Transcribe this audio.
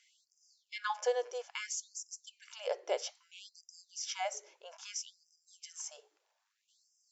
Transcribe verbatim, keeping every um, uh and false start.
An alternative air source is typically attached near the driver's chest in case of emergency.